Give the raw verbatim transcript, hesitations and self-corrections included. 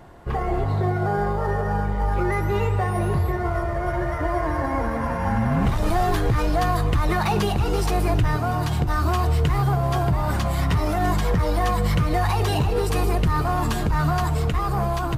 Allo, allo, allo, Elvis, Elvis,